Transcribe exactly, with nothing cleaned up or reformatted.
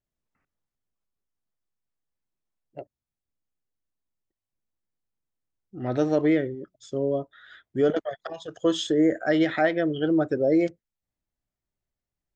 ما ده طبيعي، بس هو بيقول لك ما ينفعش تخش ايه اي حاجه من غير ما تبقى ايه.